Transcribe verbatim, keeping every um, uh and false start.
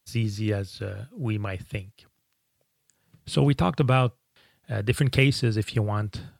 as easy as uh, we might think. So we talked about uh, different cases if you want